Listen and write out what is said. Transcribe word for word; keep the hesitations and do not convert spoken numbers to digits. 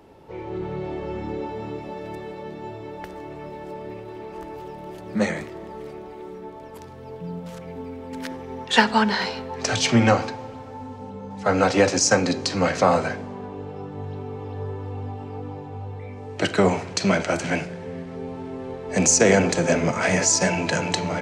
Mary. Rabboni. Touch me not, for I am not yet ascended to my Father. But go to my brethren, and say unto them, I ascend unto my